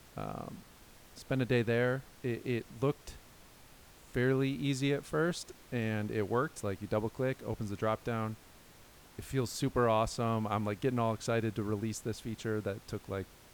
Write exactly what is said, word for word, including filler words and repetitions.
Um, spent a day there. It, it looked fairly easy at first, and it worked. Like, you double click, opens the drop down. It feels super awesome. I'm like getting all excited to release this feature that took like